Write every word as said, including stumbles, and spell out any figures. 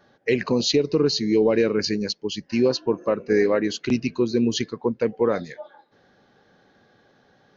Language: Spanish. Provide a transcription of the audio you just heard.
El concierto recibió varias reseñas positivas por parte de varios críticos de música contemporánea.